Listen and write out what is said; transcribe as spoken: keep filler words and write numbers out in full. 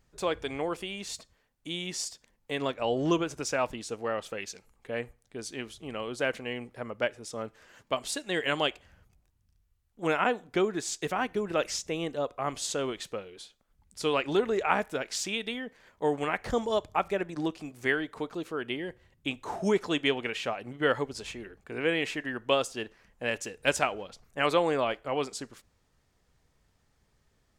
to like the northeast, east, and like a little bit to the southeast of where I was facing, okay? Because it was, you know, it was afternoon, had my back to the sun. But I'm sitting there, and I'm like, when I go to, if I go to like stand up, I'm so exposed. So like literally I have to like see a deer, or when I come up, I've got to be looking very quickly for a deer and quickly be able to get a shot. And you better hope it's a shooter, because if it ain't a shooter, you're busted, and that's it. That's how it was. And I was only like, I wasn't super